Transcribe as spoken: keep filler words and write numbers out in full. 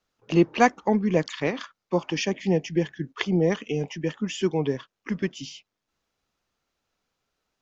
Les plaques ambulacraires portent chacune un tubercule primaire et un tubercule secondaire, plus petits.